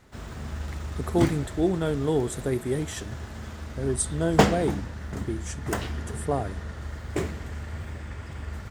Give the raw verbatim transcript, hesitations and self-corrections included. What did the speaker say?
According to all known laws of aviation, there is no way we should be able to fly.